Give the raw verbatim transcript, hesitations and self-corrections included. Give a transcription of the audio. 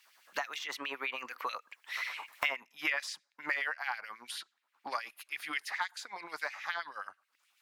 That was just me reading the quote. And yes, Mayor Adams, like, if you attack someone with a hammer,